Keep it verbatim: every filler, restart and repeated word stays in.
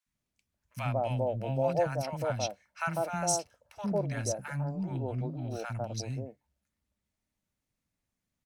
و با حبابات اطرافش هر فصل پر بود از انگور و هلو و خربزه.